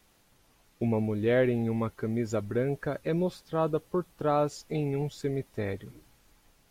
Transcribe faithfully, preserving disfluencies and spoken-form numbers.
Uma mulher em uma camisa branca é mostrada por trás em um cemitério.